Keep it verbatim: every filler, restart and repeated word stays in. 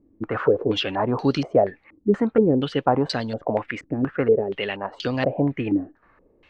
Fue funcionario judicial, desempeñándose varios años como fiscal federal de la nación argentina.